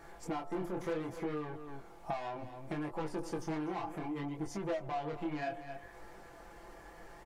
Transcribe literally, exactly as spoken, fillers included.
It's not infiltrating through, um, and of course it's, it's running off. And, and you can see that by looking at